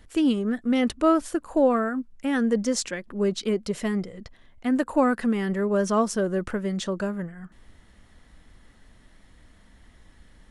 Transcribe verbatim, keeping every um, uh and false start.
Theme meant both the corps and the district which it defended, and the corps commander was also the provincial governor.